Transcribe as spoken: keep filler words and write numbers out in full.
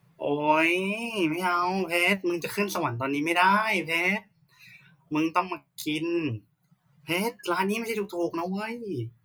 โอ๊ย ไม่เอาเพชร มึงจะขึ้นสวรรค์ตอนนี้ไม่ได้เพชร มึงต้องมากิน เพชร ร้านนี้ไม่ใช่ถูก ๆ นะเว้ย